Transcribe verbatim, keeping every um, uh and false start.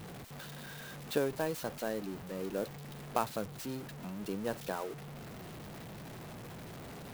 最低實際年利率百分之五點一九